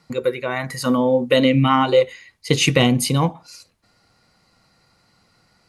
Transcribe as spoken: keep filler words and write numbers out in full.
praticamente sono bene e male, se ci pensi, no?